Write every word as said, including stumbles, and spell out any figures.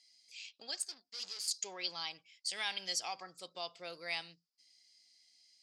And what's the biggest storyline surrounding this Auburn football program?